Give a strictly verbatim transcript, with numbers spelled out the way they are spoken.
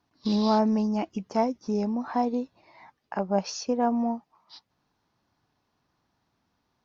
ntiwamenya ibyagiyemo hari abashyiramo